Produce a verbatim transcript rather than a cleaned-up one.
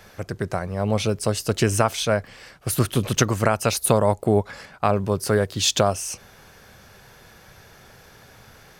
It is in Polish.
te pytanie, a może coś, co cię zawsze, po prostu do, do czego wracasz co roku albo co jakiś czas?